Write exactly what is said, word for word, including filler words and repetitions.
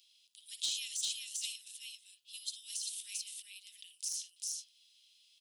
When she asked him a favor, he was always afraid of evidence.